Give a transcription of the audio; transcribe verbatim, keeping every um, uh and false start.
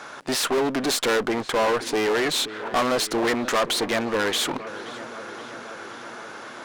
This will be disturbing to our theories unless the wind drops again very soon.